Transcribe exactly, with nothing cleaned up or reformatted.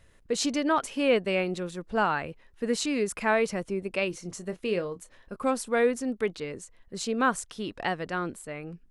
But she did not hear the angel's reply, for the shoes carried her through the gate into the fields, across roads and bridges, and she must keep ever dancing.